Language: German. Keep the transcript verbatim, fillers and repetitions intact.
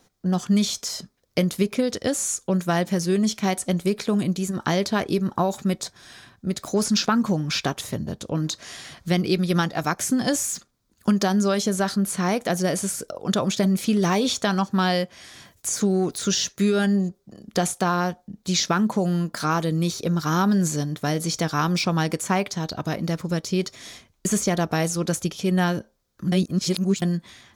noch nicht entwickelt ist und weil Persönlichkeitsentwicklung in diesem Alter eben auch mit, mit großen Schwankungen stattfindet. Und wenn eben jemand erwachsen ist und dann solche Sachen zeigt, also da ist es unter Umständen viel leichter nochmal zu, zu spüren, dass da die Schwankungen gerade nicht im Rahmen sind, weil sich der Rahmen schon mal gezeigt hat. Aber in der Pubertät ist es ja dabei so, dass die Kinder